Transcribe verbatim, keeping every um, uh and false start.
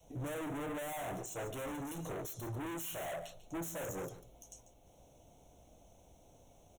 Very good for Gary Nichols, do Groove Shark, por favor.